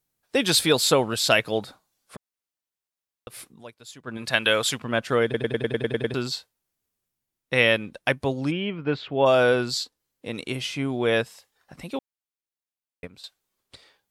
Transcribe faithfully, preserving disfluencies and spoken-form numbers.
they just feel so recycled. Like the Super Nintendo, Super Metroid. And I believe this was an issue with, I think it was games.